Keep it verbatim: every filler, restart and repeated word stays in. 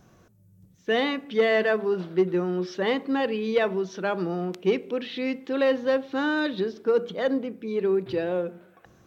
Saint Pierre vous bidon, Sainte Marie à vous ramon, qui poursuit tous les enfants jusqu'au tienne du Pirouja.